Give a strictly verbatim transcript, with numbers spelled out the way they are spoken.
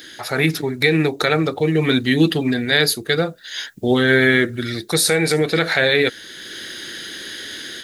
العفاريت والجن والكلام ده كله من البيوت ومن الناس وكده. والقصة يعني زي ما قلت لك حقيقية.